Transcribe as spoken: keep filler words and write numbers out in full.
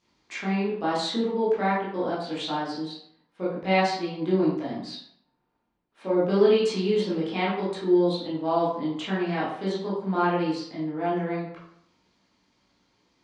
trained by suitable practical exercises for capacity in doing things, for ability to use the mechanical tools involved in turning out physical commodities and rendering